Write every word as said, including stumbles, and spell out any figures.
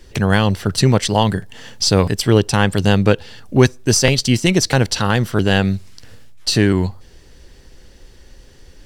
around for too much longer. So it's really time for them. But with the Saints, do you think it's kind of time for them to